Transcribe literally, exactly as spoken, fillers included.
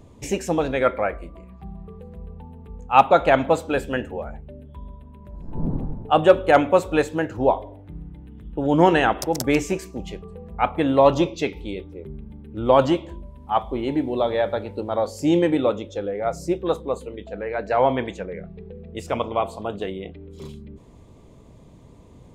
Basic समझने का try कीजिए। आपका कैंपस प्लेसमेंट हुआ है। अब जब कैंपस प्लेसमेंट हुआ तो उन्होंने आपको बेसिक्स पूछे थे, आपके लॉजिक चेक किए थे। लॉजिक आपको ये भी बोला गया था कि तुम्हारा सी में भी लॉजिक चलेगा, सी प्लस प्लस में भी चलेगा, जावा में भी चलेगा। इसका मतलब आप समझ जाइए